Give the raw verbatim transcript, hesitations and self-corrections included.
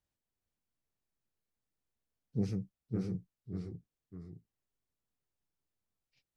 Mhm, mhm, mhm, mhm.